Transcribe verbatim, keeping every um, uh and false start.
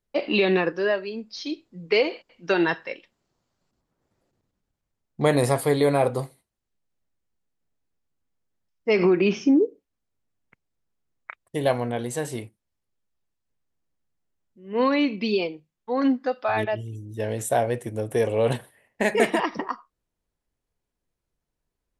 Leonardo da Vinci, D. Donatello. Bueno, esa fue Leonardo. ¿Segurísimo? Y la Mona Lisa sí. Muy bien. Punto para ti. Y ya me estaba metiendo terror.